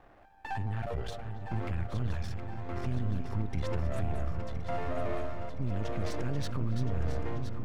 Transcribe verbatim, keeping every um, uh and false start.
Enardos y caracolas tienen el cutis tan fino, ni los cristales como nubes